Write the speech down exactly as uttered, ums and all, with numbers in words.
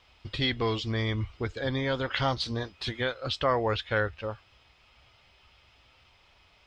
Tebow's name with any other consonant to get a Star Wars character.